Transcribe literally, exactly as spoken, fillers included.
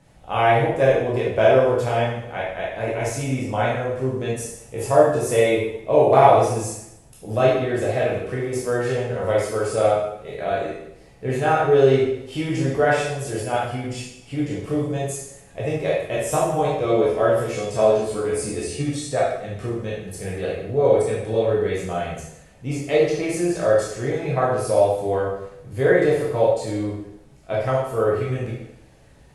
I hope that it will get better over time. I, I, I see these minor improvements. It's hard to say, oh wow, this is light years ahead of the previous version or vice versa. Uh, there's not really huge regressions. There's not huge, huge improvements. I think at, at some point though, with artificial intelligence, we're going to see this huge step improvement, and it's going to be like, whoa, it's going to blow everybody's minds. These edge cases are extremely hard to solve for, very difficult to account for human